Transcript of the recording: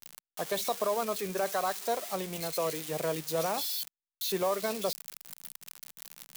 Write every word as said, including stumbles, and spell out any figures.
Aquesta prova no tindrà caràcter eliminatori i es realitzarà si l'òrgan